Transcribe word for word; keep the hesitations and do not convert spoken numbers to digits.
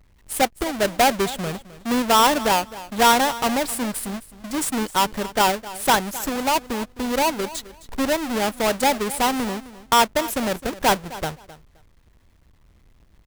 ਸਭ ਤੋਂ ਵੱਡਾ ਦੁਸ਼ਮਣ ਮੇਵਾੜ ਦਾ ਰਾਣਾ ਅਮਰ ਸਿੰਘ ਸੀ, ਜਿਸ ਨੇ ਆਖਰਕਾਰ ਸੰਨ ਸੋਲਾਂ ਤੋਂ ਤੇਰਾਂ ਵਿੱਚ ਖੁਰਮ ਦੀਆਂ ਫੌਜਾਂ ਦੇ ਸਾਹਮਣੇ ਆਤਮ ਸਮਰਪਣ ਕਰ ਦਿੱਤਾ।